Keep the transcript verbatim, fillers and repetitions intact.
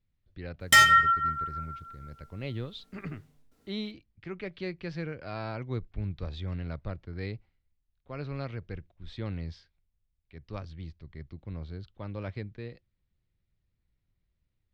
pirata, que no creo que te interese mucho que me meta con ellos. Y creo que aquí hay que hacer uh, algo de puntuación en la parte de cuáles son las repercusiones que tú has visto, que tú conoces, cuando la gente